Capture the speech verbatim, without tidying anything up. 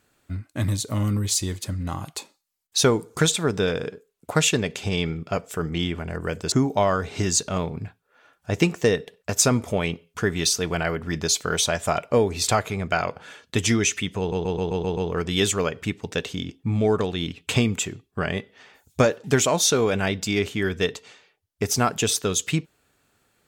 and his own received him not. So, Christopher, the question that came up for me when I read this, who are his own? I think that at some point previously when I would read this verse, I thought, oh, he's talking about the Jewish people or the Israelite people that he mortally came to, right? But there's also an idea here that it's not just those people.